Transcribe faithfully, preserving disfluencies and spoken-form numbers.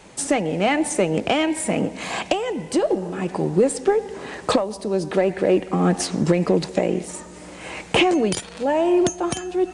Singing and singing and singing. And do, Michael whispered, close to his great-great-aunt's wrinkled face. Can we play with the hundred